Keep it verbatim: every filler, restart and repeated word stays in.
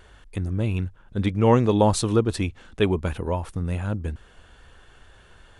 In the main, and ignoring the loss of liberty, they were better off than they had been.